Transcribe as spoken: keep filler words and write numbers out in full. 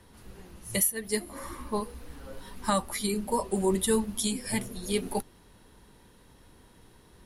Yasabye ko hakwigwa uburyo bwihariye bwo